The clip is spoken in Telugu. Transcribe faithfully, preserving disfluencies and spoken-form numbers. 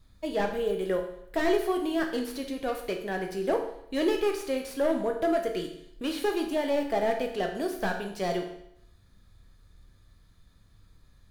యాభై ఏడులో కాలిఫోర్నియా ఇన్స్టిట్యూట్ ఆఫ్ టెక్నాలజీలో యునైటెడ్ స్టేట్స్ లో మొట్టమొదటి విశ్వవిద్యాలయ కరాటే క్లబ్ ను స్థాపించారు.